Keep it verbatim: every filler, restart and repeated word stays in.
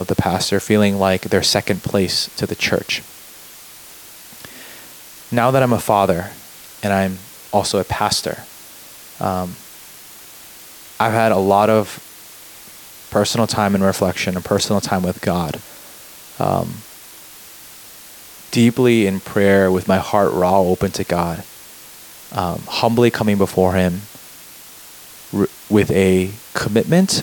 the pastor, feeling like they're second place to the church. Now that I'm a father and I'm also a pastor, um, I've had a lot of personal time and reflection and personal time with God, um, deeply in prayer with my heart raw open to God, um, humbly coming before Him r- with a commitment